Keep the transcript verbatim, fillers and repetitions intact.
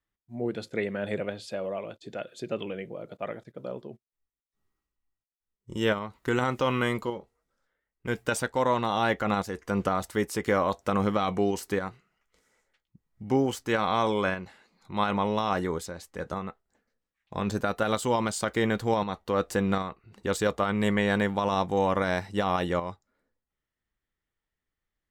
muita striimejä hirveästi seurailu, että sitä, sitä tuli niinku aika tarkasti katseltua. Joo, kyllähän ton niinku nyt tässä korona-aikana sitten taas Twitchikin on ottanut hyvää boostia, boostia alleen maailmanlaajuisesti, että on, on sitä täällä Suomessakin nyt huomattu, että sinne on, jos jotain nimiä, niin Valavuoreen, Jaajoo.